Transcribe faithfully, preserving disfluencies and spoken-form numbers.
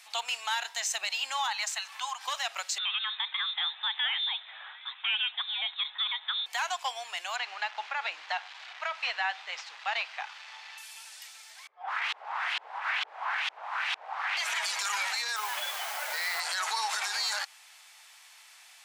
Tommy Marte Severino, alias el Turco, de aproximadamente con un menor en una compraventa, propiedad de su pareja. Interrumpieron eh, el juego que tenía.